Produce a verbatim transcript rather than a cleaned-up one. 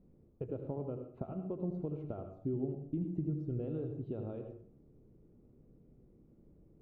Es erfordert verantwortungsvolle Staatsführung, institutionelle Sicherheit.